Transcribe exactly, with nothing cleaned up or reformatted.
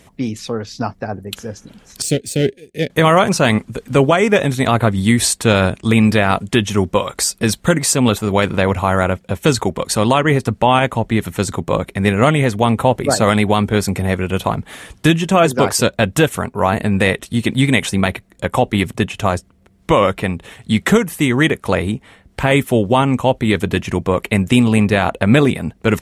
be sort of snuffed out of existence. So, so am I right in saying the, the way that Internet Archive used to lend out digital books is pretty similar to the way that they would hire out a, a physical book? So a library has to buy a copy of a physical book, and then it only has one copy, right. So only one person can have it at a time. Digitized exactly. books are, are different, right? In that you can you can actually make a copy of a digitized book, and you could theoretically pay for one copy of a digital book and then lend out a million. But of